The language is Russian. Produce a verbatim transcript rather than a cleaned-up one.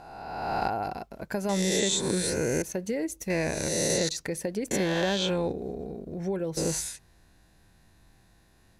оказал мне всяческое содействие, всяческое содействие, даже уволился с